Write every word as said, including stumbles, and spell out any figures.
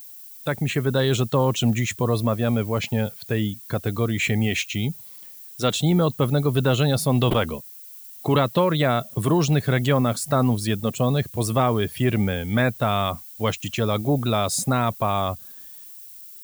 Tak mi się wydaje, że to, o czym dziś porozmawiamy, właśnie w tej kategorii się mieści. Zacznijmy od pewnego wydarzenia sądowego. Kuratoria w różnych regionach Stanów Zjednoczonych pozwały firmy Meta, właściciela Google'a, Snapa,